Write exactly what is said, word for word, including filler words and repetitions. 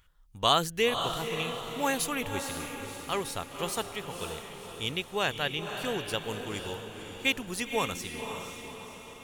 Bus ডে'ৰ কথা শুনি মই আচৰিত হৈছিলো আৰু ছাত্ৰ-ছাত্ৰীসকলে এনেকুৱা এটা দিন কিয় উদযাপন কৰিব সেইটো বুজি পোৱা নাছিলোঁ।